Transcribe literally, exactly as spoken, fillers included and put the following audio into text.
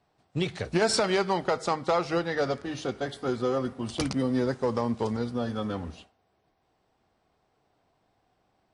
Nikad. Jesam jednom kad sam tražio od njega da piše tekstove za Veliku Srbiju, on je rekao da on to ne zna i da ne može.